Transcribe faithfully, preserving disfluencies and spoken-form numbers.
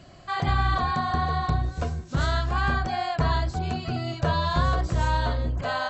Mahadeva Shiva Shankara.